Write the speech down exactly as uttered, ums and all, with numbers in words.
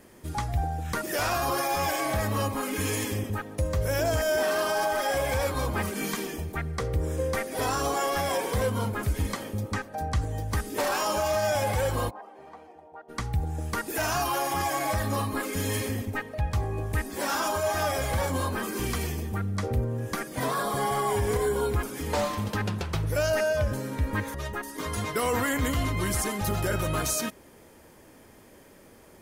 Together, my